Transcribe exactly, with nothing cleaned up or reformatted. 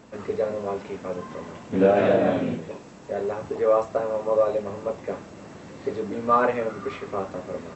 उनके जान माल की हिफाजत फरमा। या अल्लाह तुझे वास्ता है मोहम्मद वाले मोहम्मद का कि जो बीमार हैं उनको शिफा अता फरमा।